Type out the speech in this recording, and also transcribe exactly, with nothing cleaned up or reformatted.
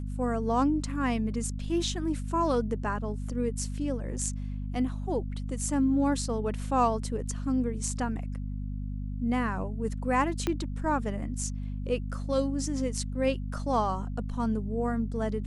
For a long time it has patiently followed the battle through its feelers and hoped that some morsel would fall to its hungry stomach. Now, with gratitude to Providence, it closes its great claw upon the warm-blooded